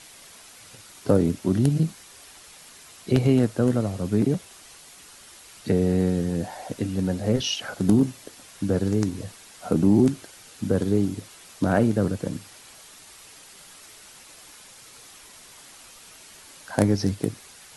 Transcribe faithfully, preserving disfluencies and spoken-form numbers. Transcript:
طيب قوليلي، ايه هي الدولة العربية آه، اللي ملهاش حدود برية، حدود برية مع أي دولة تانية؟ حاجة زي كده.